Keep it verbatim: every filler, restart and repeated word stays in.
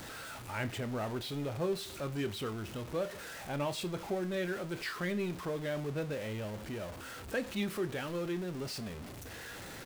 I'm Tim Robertson, the host of the Observer's Notebook and also the coordinator of the training program within the A L P O. Thank you for downloading and listening.